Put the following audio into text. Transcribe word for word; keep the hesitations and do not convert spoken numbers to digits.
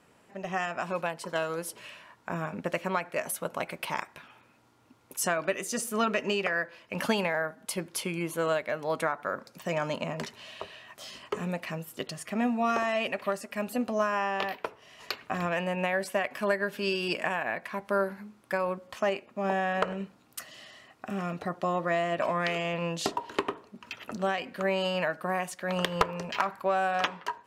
To have a whole bunch of those, um, but they come like this with like a cap. So, but it's just a little bit neater and cleaner to, to use the, like a little dropper thing on the end. Um, it comes, it does come in white, and of course it comes in black. Um, and then there's that calligraphy uh, copper gold plate one. Um, purple, red, orange, light green or grass green, aqua.